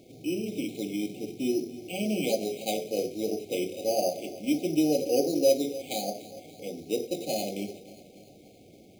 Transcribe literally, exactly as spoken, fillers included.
easy for you to do any other type of real estate at all. If you can do an over-leveraged house in this economy,